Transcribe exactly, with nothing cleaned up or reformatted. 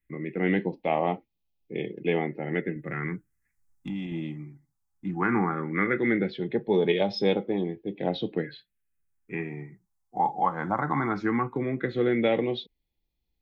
A mí también me costaba eh, levantarme temprano. Y, y bueno, una recomendación que podría hacerte en este caso, pues, eh, o, o es la recomendación más común que suelen darnos